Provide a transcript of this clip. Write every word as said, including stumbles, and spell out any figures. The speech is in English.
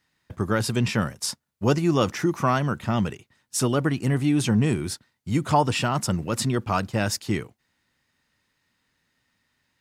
Progressive Insurance. Whether you love true crime or comedy, celebrity interviews or news, you call the shots on what's in your podcast queue.